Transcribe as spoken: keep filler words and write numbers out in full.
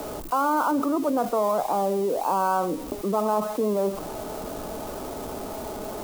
Uh, ang grupo na to ay um, mga singers